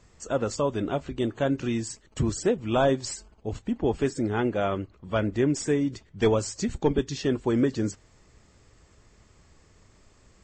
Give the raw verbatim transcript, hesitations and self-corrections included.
other Southern African countries to save lives of people facing hunger. Van Dam said there was stiff competition for emergency